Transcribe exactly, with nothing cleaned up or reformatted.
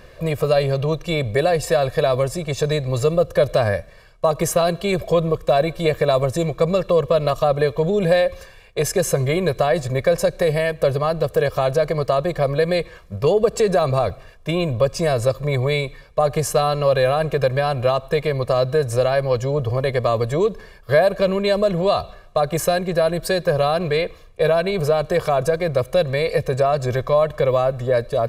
अपनी फ़ज़ाई हदूद की बिला इस्तेमाल खिलाफवर्जी की शदीद मज़म्मत करता है। पाकिस्तान की खुद मुख्तारी की यह खिलाफवर्जी मुकम्मल तौर पर नाकाबिल कबूल है, इसके संगीन नताइज निकल सकते हैं। तर्जमान दफ्तर खारजा के मुताबिक हमले में दो बच्चे जाम भाग, तीन बच्चियां जख्मी हुई। पाकिस्तान और ईरान के दरमियान राब्ते के मुतअद्दिद ज़राए मौजूद होने के बावजूद गैर कानूनी अमल हुआ। पाकिस्तान की जानिब से तेहरान में ईरानी वज़ारत खारजा के दफ्तर में एहतजाज रिकॉर्ड करवा दिया जा